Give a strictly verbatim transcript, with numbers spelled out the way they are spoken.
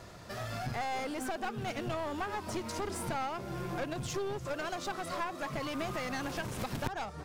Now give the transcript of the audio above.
اللي صدمني انه ما عطيت فرصه انه تشوف انه انا شخص حافظه كلماتها، يعني انا شخص بحضرها.